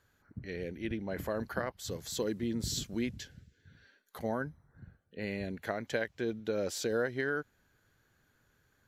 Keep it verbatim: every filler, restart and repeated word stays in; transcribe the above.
and eating my farm crops of soybeans, wheat, corn, and contacted uh, Sarah here.